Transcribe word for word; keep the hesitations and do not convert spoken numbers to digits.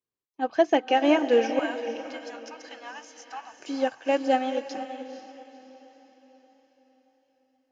Après sa carrière de joueur, il devient entraîneur assistant dans plusieurs clubs américains.